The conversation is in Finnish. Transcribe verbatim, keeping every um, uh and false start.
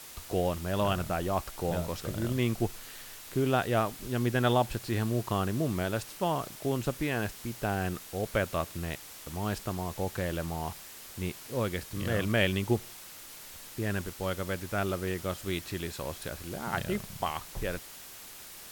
jatkoon, meillä on aina tää jatkoon, ja, koska kyllä, niinku, kyllä ja, ja miten ne lapset siihen mukaan, niin mun mielestä vaan, kun sä pienestä pitäen opetat ne maistamaan, kokeilemaan, niin oikeesti meillä meil, niinku pienempi poika veti tällä viikolla sweet chili saucea silleen, ää, tippaa, tiedät,